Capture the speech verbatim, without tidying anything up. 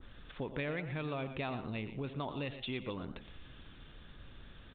for bearing her load gallantly, was not less jubilant.